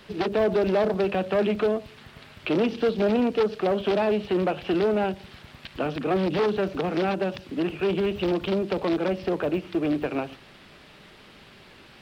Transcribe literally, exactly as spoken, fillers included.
de todo el orbe católico que en estos momentos clausuráis en Barcelona las grandiosas jornadas del trigésimo quinto Congreso Eucarístico Internacional.